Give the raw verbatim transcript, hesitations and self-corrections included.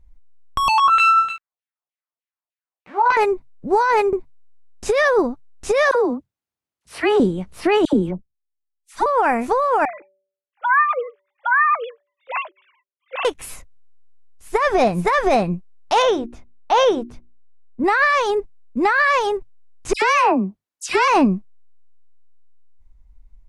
One, one, two, two, three, three, four, four, five, five, six, seven, seven, eight, eight, nine, nine, ten, ten.